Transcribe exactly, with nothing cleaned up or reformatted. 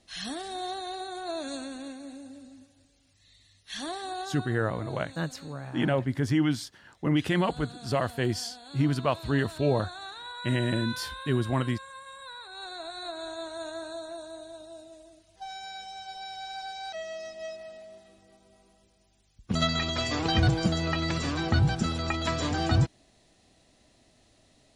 superhero in a way. That's rad. You know, because he was, when we came up with Czarface, he was about three or four, and it was one of these.